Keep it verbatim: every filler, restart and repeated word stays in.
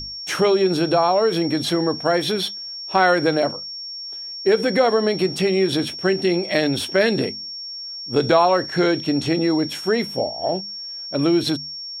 trillions of dollars in consumer prices higher than ever. If the government continues its printing and spending, the dollar could continue its free fall and lose its